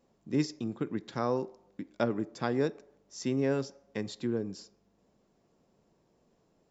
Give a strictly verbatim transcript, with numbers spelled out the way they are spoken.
These include retired, uh, retired seniors and students.